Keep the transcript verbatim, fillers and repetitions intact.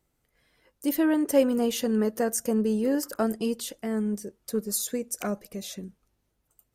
Different termination methods can be used on each end to the suite application.